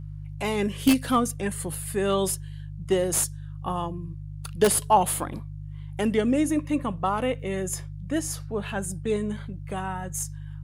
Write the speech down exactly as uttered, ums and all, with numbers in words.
and he comes and fulfills this um, this offering. And the amazing thing about it is this has been God's